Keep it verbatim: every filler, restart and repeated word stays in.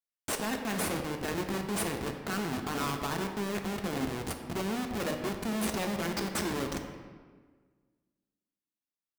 Start by saving thirty-five percent with gum on all body care and candles. Then put a fifteen stem bunch of tools.